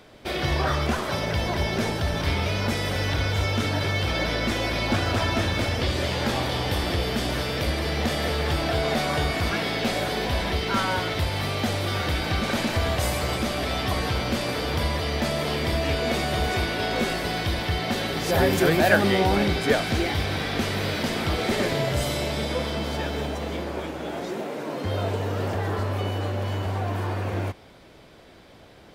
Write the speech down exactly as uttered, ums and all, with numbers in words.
It's a better game. Yeah.